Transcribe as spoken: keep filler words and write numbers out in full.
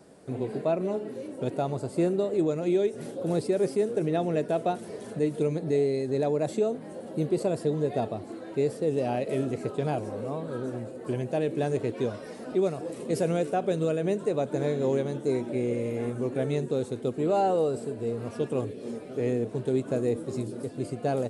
Tenemos que ocuparnos, lo estábamos haciendo y bueno, y hoy, como decía recién, terminamos la etapa de, de, de elaboración y empieza la segunda etapa, que es el, el de gestionarlo, ¿no? El implementar el plan de gestión. Y bueno, esa nueva etapa indudablemente va a tener obviamente que involucramiento del sector privado, de, de nosotros desde el punto de vista de explicitar la